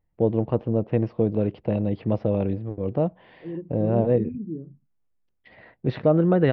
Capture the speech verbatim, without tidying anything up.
Bodrum katında tenis koydular, iki tane iki masa var bizim orada. Ee, hani Işıklandırmayı da